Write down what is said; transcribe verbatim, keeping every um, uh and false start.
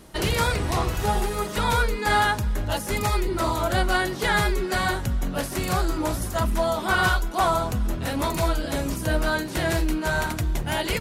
قسم النار والجنة وسيع المصطفى حقا إمام الإنس والجنة.